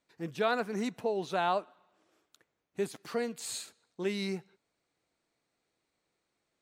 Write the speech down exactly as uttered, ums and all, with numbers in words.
And Jonathan, he pulls out his princely